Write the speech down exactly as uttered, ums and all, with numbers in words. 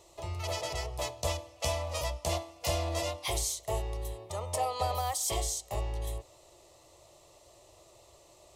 Hush up, don't tell mama, shush up.